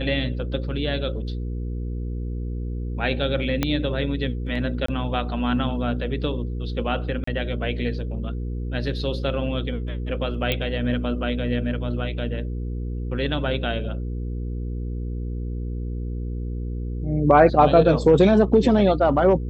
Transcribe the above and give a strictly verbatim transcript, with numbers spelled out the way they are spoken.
लें तब तक थोड़ी आएगा कुछ। बाइक अगर लेनी है तो भाई मुझे मेहनत करना होगा, कमाना होगा, तभी तो उसके बाद फिर मैं जाके बाइक ले सकूंगा। मैं सिर्फ सोचता रहूंगा कि मेरे पास बाइक आ जाए, मेरे पास बाइक आ जाए, मेरे पास बाइक आ जाए, थोड़ी ना बाइक आएगा। बाइक समझ आता रहे तो हो? सोचने से कुछ नहीं होता भाई, वो